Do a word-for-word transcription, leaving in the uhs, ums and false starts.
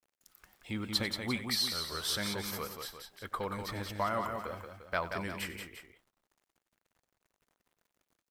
He would take weeks over a single foot, according to his biographer, Baldinucci.